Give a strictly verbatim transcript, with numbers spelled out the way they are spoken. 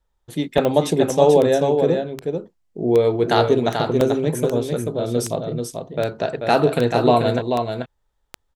في كان الماتش بيتصور يعني وكده، يعني وكده و- و- وتعادلنا، احنا كنا وتعادلنا، لازم احنا كنا نكسب لازم عشان نكسب عشان نصعد يعني. نصعد يعني. فالتعادل كان فالتعادل كان يطلعنا، ان يطلعنا ان